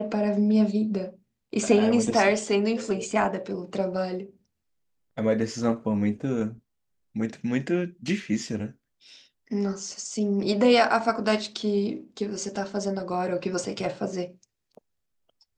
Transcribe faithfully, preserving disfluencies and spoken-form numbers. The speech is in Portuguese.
para a minha vida e Ah, é sem uma estar decisão, sendo influenciada pelo trabalho. é uma decisão, pô, muito, muito, muito difícil, né? Nossa, sim. E daí a, a faculdade que, que você tá fazendo agora, ou que você quer fazer?